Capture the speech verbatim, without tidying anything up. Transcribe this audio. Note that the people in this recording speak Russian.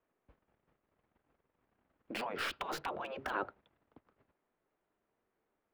Джой, что с тобой не так?